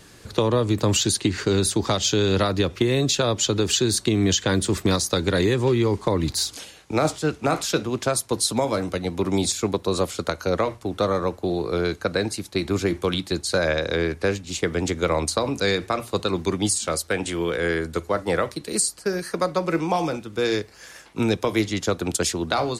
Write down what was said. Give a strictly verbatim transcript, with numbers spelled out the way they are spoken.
Witam wszystkich słuchaczy Radia pięć, a przede wszystkim mieszkańców miasta Grajewo i okolic. Nadszedł czas podsumowań, panie burmistrzu, bo to zawsze tak rok, półtora roku kadencji w tej dużej polityce też dzisiaj będzie gorąco. Pan w fotelu burmistrza spędził dokładnie rok i to jest chyba dobry moment, by powiedzieć o tym, co się udało